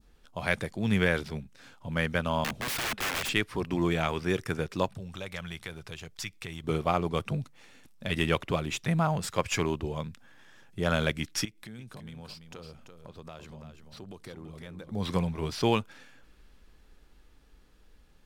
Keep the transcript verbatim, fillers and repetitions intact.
A Hetek Univerzum, amelyben a huszonöt éves évfordulójához érkezett lapunk legemlékezetesebb cikkeiből válogatunk egy-egy aktuális témához kapcsolódóan. Jelenlegi cikkünk, ami most az adásban szóba kerül, a gender mozgalomról szól,